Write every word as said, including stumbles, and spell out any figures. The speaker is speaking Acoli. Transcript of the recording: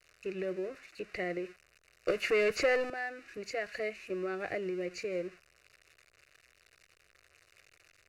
i lobo i tali. Ocweyo cal man nicake i mwaka alip acel.